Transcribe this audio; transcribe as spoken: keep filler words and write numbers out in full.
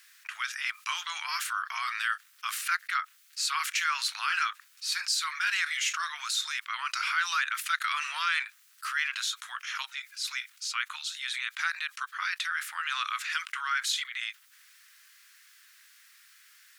with a BOGO offer on their Effeka soft gels lineup. Since so many of you struggle with sleep, I want to highlight Effeka Unwind, created to support healthy sleep cycles using a patented proprietary formula of hemp-derived C B D.